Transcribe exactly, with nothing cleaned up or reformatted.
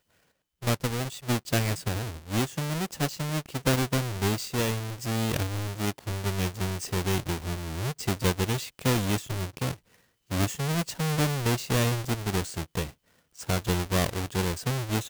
마태복음 십일 장에서는 예수님이 자신이 기다리던 메시아인지 아닌지 궁금해진 세례 요한이 제자들을 시켜 예수님께 예수님이 참된 메시아인지 물었을 때 사 절과 오 절에서 예수님께서